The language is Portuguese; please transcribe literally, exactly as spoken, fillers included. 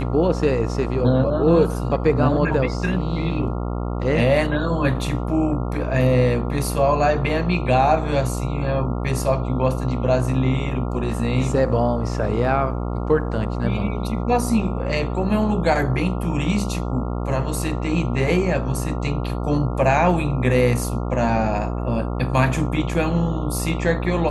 de boa? Você, você viu alguma coisa? Pra pegar um não, é bem hotelzinho? tranquilo. É? É, não, é tipo, é, o pessoal lá é bem amigável, assim, é o pessoal que gosta de brasileiro, por Isso é exemplo. bom, isso aí é importante, né, mano? E, tipo assim, é, como é um lugar bem turístico, para você ter ideia, você tem que comprar o ingresso para. Machu Picchu é um sítio arqueológico.